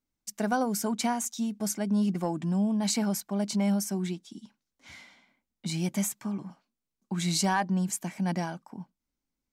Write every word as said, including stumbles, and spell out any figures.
trvalou součástí posledních dvou dnů našeho společného soužití. Žijete spolu. Už žádný vztah na dálku.